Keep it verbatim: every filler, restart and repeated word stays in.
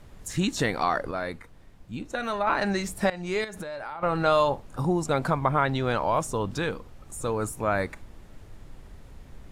teaching art. Like, you've done a lot in these ten years that I don't know who's gonna come behind you and also do. So it's like,